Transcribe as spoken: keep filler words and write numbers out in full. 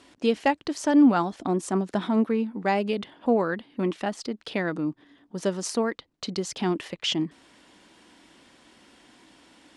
The effect of sudden wealth on some of the hungry, ragged horde who infested Caribou was of a sort to discount fiction.